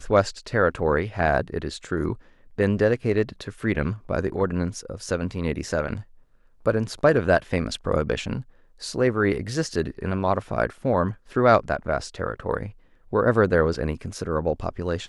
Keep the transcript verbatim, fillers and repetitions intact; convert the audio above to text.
Northwest Territory had, it is true, been dedicated to freedom by the Ordinance of seventeen eighty-seven, but in spite of that famous prohibition, slavery existed in a modified form throughout that vast territory, wherever there was any considerable population.